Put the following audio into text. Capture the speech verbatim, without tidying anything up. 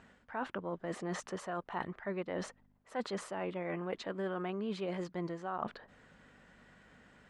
profitable business to sell patent purgatives, such as cider in which a little magnesia has been dissolved.